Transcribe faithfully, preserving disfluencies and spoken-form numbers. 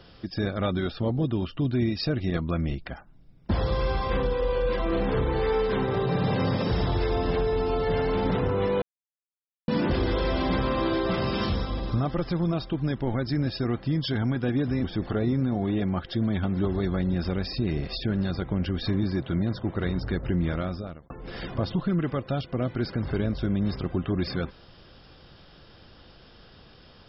І це Радіо Свобода, у студії Сергія Бламейка. На працягу наступнай паўгадзіны сярод іншага мы даведаемся Украіны ў яе магчымай гандлёвай вайне за Расіяй. Сёння закончыўся візіт у Менск украінская прэм'ера Азарова. Паслухаем рэпартаж пра прэс-канферэнцыю міністра культуры свят.